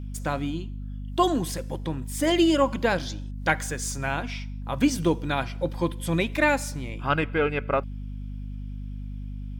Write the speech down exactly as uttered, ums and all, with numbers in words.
staví, tomu se potom celý rok daří. Tak se snaž a vyzdob náš obchod co nejkrásněji. Hany pilně prac...